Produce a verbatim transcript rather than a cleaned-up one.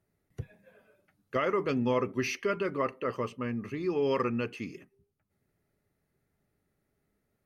Gair o gyngor, gwisga dy got achos mae'n rhy oer yn y tŷ.